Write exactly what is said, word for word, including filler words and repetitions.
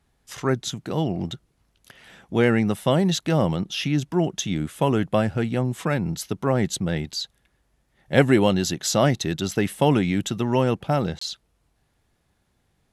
threads of gold. Wearing the finest garments, she is brought to you, followed by her young friends, the bridesmaids. Everyone is excited as they follow you to the royal palace.